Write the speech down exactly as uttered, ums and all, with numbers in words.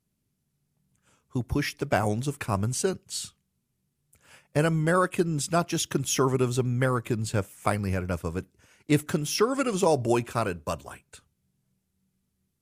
who pushed the bounds of common sense. And Americans, not just conservatives, Americans have finally had enough of it. If conservatives all boycotted Bud Light,